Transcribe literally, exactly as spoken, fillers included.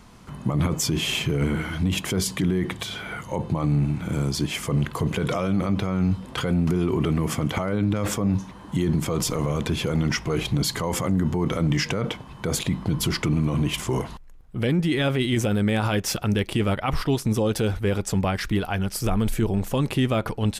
Man hat sich äh, nicht festgelegt, ob man äh, sich von komplett allen Anteilen trennen will oder nur von Teilen davon. Jedenfalls erwarte ich ein entsprechendes Kaufangebot an die Stadt. Das liegt mir zur Stunde noch nicht vor. Wenn die R W E seine Mehrheit an der KEWAG abstoßen sollte, wäre zum Beispiel eine Zusammenführung von KEWAG und